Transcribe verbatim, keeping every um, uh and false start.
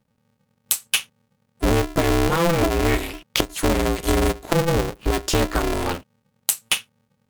Nyig wen ma ononge kicweyo i wi kulu ma tye ka ngol.